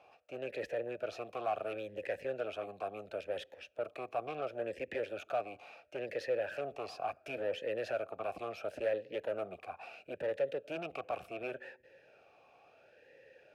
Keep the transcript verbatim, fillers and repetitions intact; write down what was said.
tiene que estar muy presente la reivindicación de los ayuntamientos vascos, porque también los municipios de Euskadi tienen que ser agentes activos en esa recuperación social y económica, y por lo tanto tienen que percibir